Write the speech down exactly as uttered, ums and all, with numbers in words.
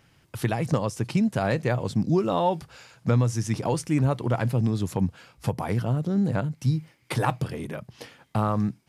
Vielleicht noch aus der Kindheit, ja, aus dem Urlaub, wenn man sie sich ausgeliehen hat oder einfach nur so vom Vorbeiradeln, ja, die Klappräder. Ähm,